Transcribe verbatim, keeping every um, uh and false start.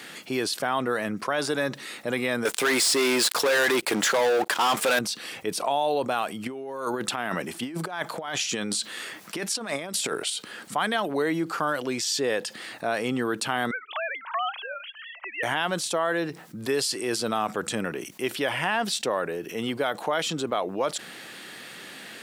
He is founder and president. And again, the three C's, clarity, control, confidence. It's all about your retirement. If you've got questions, get some answers. Find out where you currently sit uh, in your retirement. If you haven't started, this is an opportunity. If you have started and you've got questions about what's